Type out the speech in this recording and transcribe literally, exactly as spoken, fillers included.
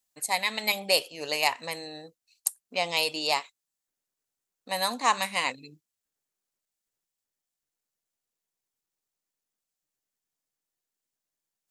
ฉันน่ะมันยังเด็กอยู่เลยอะมันยังไงดีอะมันต้องทำอาหาร